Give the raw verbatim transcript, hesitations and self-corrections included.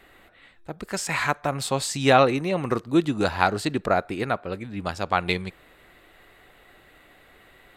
Tapi kesehatan sosial ini yang menurut gue juga harusnya diperhatiin apalagi di masa pandemi.